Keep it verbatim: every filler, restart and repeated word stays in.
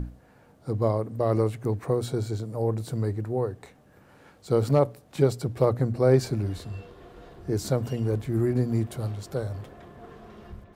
about biological processes in order to make it work. So it's not just a plug-and-play solution. It's something that you really need to understand.